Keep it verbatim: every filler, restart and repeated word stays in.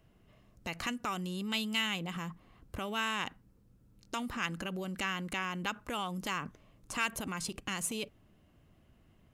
แต่ขั้นตอนนี้ไม่ง่ายนะคะเพราะว่าต้องผ่านกระบวนการการรับรองจากชาติสมาชิกอาเซียน